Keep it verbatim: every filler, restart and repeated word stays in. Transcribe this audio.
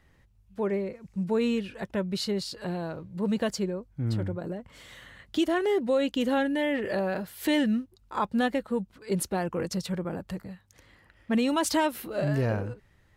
পড়ে বইয়ের একটা বিশেষ ভূমিকা ছিল ছোটবেলায়। কি ধরনের বই, কি ধরনের ফিল্ম আপনাকে খুব ইন্সপায়ার করেছে ছোটবেলা থেকে? মানে ইউ মাস্ট হ্যাভ